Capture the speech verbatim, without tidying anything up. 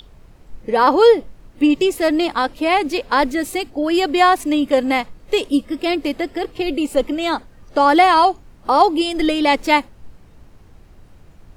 Rahul! PT sir ने आखेआ ऐ जे अज्ज असें कोई अभ्यास नेईं करना ऐ ते इक घैंटे तक्कर खेढी सकने आं। तौले आओ, आओ गेंद लेई लैचै।